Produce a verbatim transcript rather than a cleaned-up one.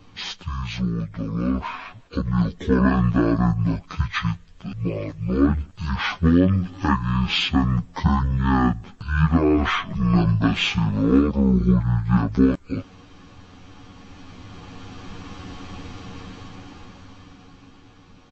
Stíz oldalas, ami a kalendáriumnak kicsit már nagy, és van egészen könnyed írás, nem beszél arról, hogy ugye van.